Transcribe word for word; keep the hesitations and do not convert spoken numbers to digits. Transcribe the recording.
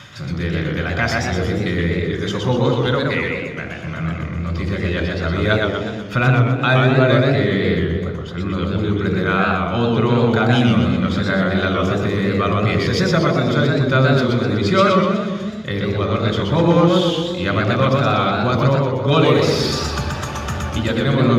de, de, de la casa, es decir, que de sofocos, pero que, bueno, una noticia que ya se sabía. Fran Álvarez, que bueno, pues el uno de julio emprenderá otro camino, no será el Albacete Balompié. sesenta partidos ha disputado en segunda división, el jugador de sofocos y ha marcado hasta cuatro goles. Y ya tenemos los